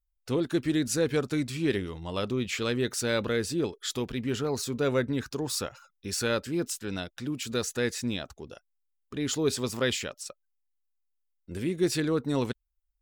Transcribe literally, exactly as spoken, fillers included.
Только перед запертой дверью молодой человек сообразил, что прибежал сюда в одних трусах, и, соответственно, ключ достать неоткуда. Пришлось возвращаться. Двигатель отнял время.